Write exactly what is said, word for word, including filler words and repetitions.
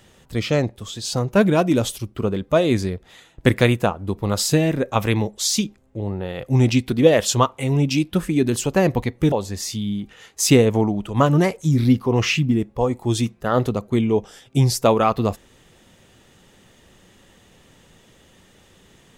trecentosessanta gradi la struttura del paese. Per carità, dopo Nasser avremo sì un, un Egitto diverso, ma è un Egitto figlio del suo tempo che per cose si, si è evoluto, ma non è irriconoscibile poi così tanto da quello instaurato da